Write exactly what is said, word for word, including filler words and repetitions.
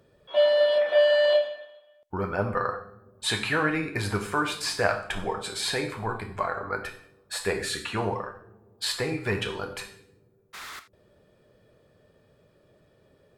Remember, security is the first step towards a safe work environment. Stay secure. Stay vigilant.